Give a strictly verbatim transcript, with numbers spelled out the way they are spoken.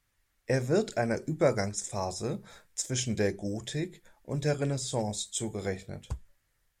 Er wird einer Übergangsphase zwischen der Gotik und der Renaissance zugerechnet.